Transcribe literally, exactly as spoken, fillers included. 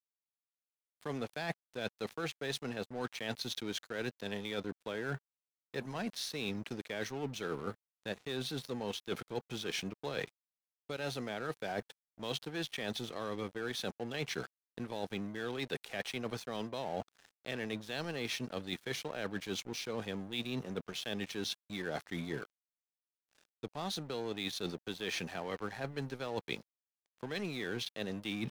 From the fact that the first baseman has more chances to his credit than any other player, it might seem to the casual observer that his is the most difficult position to play. But as a matter of fact, most of his chances are of a very simple nature, involving merely the catching of a thrown ball, and an examination of the official averages will show him leading in the percentages year after year. The possibilities of the position, however, have been developing. For many years, and indeed